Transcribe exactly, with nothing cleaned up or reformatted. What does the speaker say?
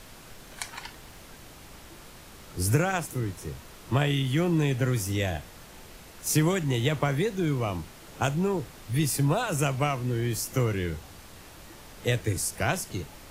Здравствуйте, мои юные друзья! Сегодня я поведаю вам одну весьма забавную историю. Этой сказки